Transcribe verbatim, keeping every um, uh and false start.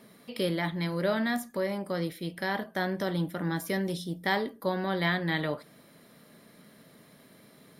que las neuronas pueden codificar tanto la información digital como la analógica.